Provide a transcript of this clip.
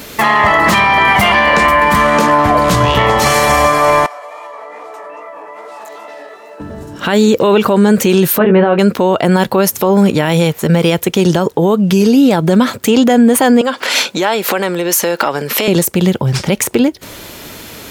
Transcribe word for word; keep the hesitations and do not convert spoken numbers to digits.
Hei og velkommen til formiddagen på N R K Østfold. Jeg heter Merete Kildahl og gleder meg til denne sendinga. Jeg får nemlig besøk av en felespiller og en trekkspiller.